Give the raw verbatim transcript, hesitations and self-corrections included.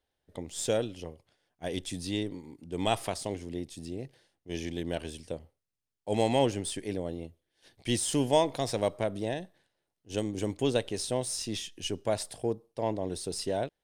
comme seul, genre, à étudier de ma façon que je voulais étudier, mais j'ai eu les meilleurs résultats. Au moment où je me suis éloigné. Puis souvent, quand ça va pas bien, je, je me pose la question si je, je passe trop de temps dans le social,